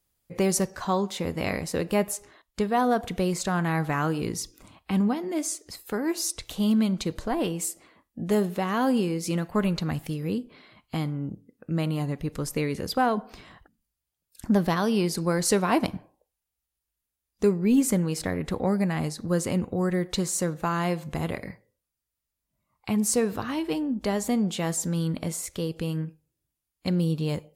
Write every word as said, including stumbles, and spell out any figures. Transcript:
There's a culture there. So it gets developed based on our values. And when this first came into place, the values, you know, according to my theory and many other people's theories as well, the values were surviving. The reason we started to organize was in order to survive better. And surviving doesn't just mean escaping immediate